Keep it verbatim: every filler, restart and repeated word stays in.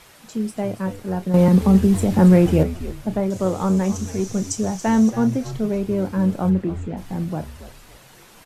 Tuesday at eleven a m on B C F M Radio, available on ninety-three point two F M, on digital radio and on the B C F M website.